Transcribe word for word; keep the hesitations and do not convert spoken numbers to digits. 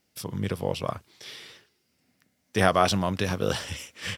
for midterforsvar. Det har bare som om, det har været